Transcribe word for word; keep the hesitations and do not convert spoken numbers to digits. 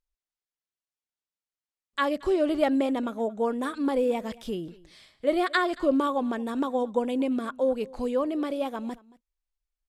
Agikuyu riria mena magongona mariaga ki? Riria Agikuyu magomana magongona-ini ma Ugikuyu ni mariaga